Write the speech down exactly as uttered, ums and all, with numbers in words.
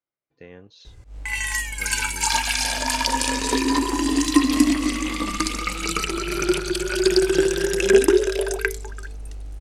dance when the music stops.